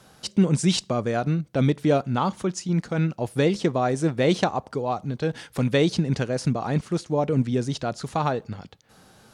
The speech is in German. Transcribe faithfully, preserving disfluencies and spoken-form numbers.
und sichtbar werden, damit wir nachvollziehen können, auf welche Weise welcher Abgeordnete von welchen Interessen beeinflusst wurde und wie er sich dazu verhalten hat.